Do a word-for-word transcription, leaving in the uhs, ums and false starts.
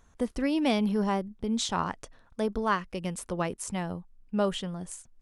The three men who had been shot lay black against the white snow, motionless,